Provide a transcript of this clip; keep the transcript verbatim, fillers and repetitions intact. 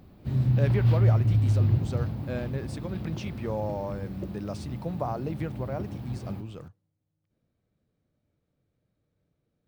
eh, Virtual Reality is a loser. Eh, nel, secondo il principio eh, della Silicon Valley, Virtual Reality is a loser.